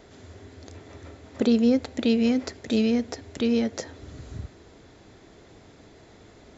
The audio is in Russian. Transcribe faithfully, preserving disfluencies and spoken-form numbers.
привет привет привет привет